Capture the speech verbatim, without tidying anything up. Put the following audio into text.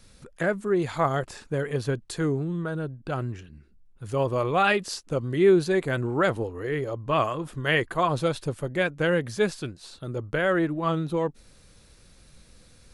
every heart there is a tomb and a dungeon, though the lights, the music, and revelry above may cause us to forget their existence and the buried ones or